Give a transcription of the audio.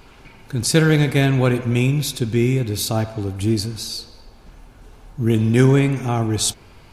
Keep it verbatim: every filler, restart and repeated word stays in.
Considering again what it means to be a disciple of Jesus, renewing our response